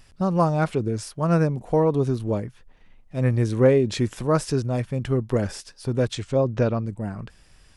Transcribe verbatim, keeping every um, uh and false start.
Not long after this, one of them quarreled with his wife, and in his rage he thrust his knife into her breast so that she fell dead on the ground.